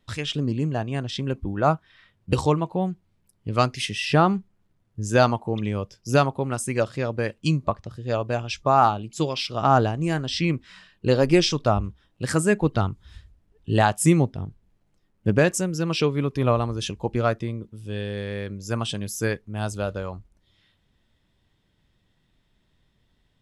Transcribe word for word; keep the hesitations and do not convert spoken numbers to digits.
אך יש למילים להניע אנשים לפעולה בכל מקום, הבנתי ששם זה המקום להיות. זה המקום להשיג הכי הרבה אימפקט, הכי הרבה השפעה, ליצור השראה, להניע אנשים, לרגש אותם, לחזק אותם, להעצים אותם. ובעצם זה מה שהוביל אותי לעולם הזה של קופירייטינג, וזה מה שאני עושה מאז ועד היום.